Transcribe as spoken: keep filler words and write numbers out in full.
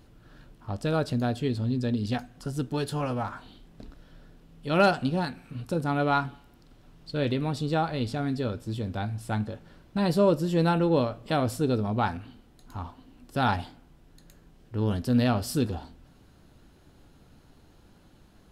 好，再到前台去重新整理一下，这次不会错了吧？有了，你看正常了吧？所以联盟行销，哎、欸，下面就有直选单三个。那你说我直选单如果要有四个怎么办？好，再来，如果你真的要有四个，